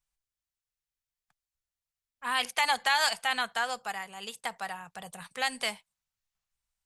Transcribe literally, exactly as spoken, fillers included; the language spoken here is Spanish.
Ah, ¿él está anotado, está anotado para la lista para, para trasplante?